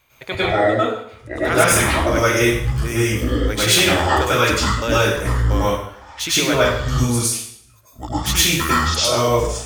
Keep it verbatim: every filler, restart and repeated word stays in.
It can be uh, that's like it, it, like she don't feel like blood, well, she can like lose. She uh